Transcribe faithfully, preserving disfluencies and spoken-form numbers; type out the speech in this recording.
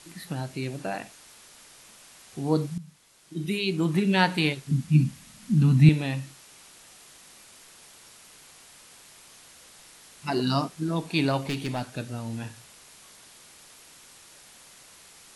किसमें आती है पता है? वो दूधी दूधी में आती है, दूधी। दूधी में। हाँ, लौ, लौकी लौकी की बात कर रहा हूँ मैं।